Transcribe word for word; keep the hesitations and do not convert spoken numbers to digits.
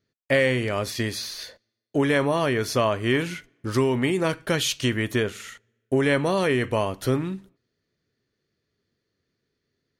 Ey aziz! Ulema-i zahir, Rumi nakkaş gibidir. Ulema-i batın,